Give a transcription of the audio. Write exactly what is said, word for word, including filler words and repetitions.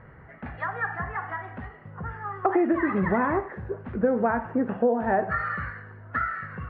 Okay, this is wax. They're waxing his whole head.